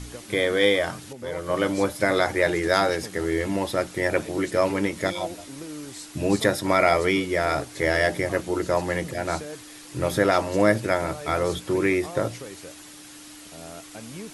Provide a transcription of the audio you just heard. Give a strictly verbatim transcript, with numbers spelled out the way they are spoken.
que vea, pero no le muestran las realidades que vivimos aquí en República Dominicana. Muchas maravillas que hay aquí en República Dominicana no se las muestran a los turistas.